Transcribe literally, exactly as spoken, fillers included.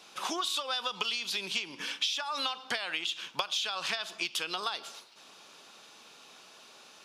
whosoever believes in him shall not perish, but shall have eternal life.